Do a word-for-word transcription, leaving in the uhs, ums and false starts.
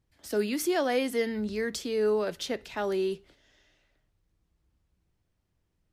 So U C L A is in year two of Chip Kelly.